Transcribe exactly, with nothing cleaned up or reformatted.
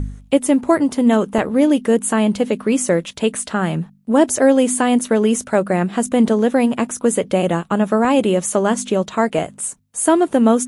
It's important to note that really good scientific research takes time. Webb's early science release program has been delivering exquisite data on a variety of celestial targets. Some of the most